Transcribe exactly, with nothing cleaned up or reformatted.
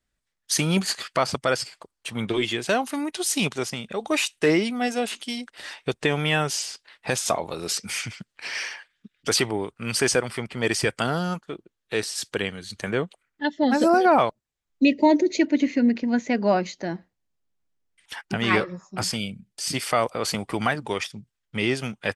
Simples, que passa, parece que tipo, em dois dias. É um filme muito simples, assim. Eu gostei, mas eu acho que eu tenho minhas ressalvas, assim. Então, tipo, não sei se era um filme que merecia tanto esses prêmios, entendeu? Mas Afonso, é me, legal. me conta o tipo de filme que você gosta Amiga, mais, assim. assim, se fala, assim, o que eu mais gosto mesmo é